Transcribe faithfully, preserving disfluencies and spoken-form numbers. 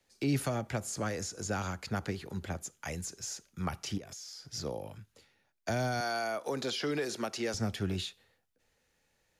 Eva, Platz zwei ist Sarah Knappig und Platz eins ist Matthias. So. Äh, und das Schöne ist, Matthias natürlich